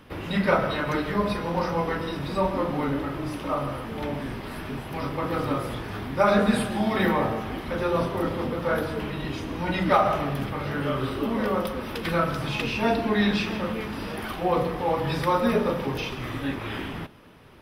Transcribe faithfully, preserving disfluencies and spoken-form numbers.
Никак не обойдемся, мы можем обойтись без алкоголя, как ни странно, может показаться. Даже без курева, хотя нас кое-кто пытается убедить, что ну никак мы не проживем без курева, и надо защищать курильщиков. Вот, вот, без воды это точно.